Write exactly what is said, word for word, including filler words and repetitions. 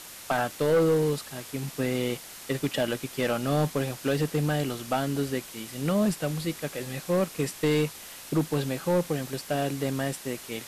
para todos, cada quien puede escuchar lo que quiera o no. Por ejemplo, ese tema de los bandos, de que dicen no, esta música que es mejor, que este grupo es mejor. Por ejemplo, está el tema este de que el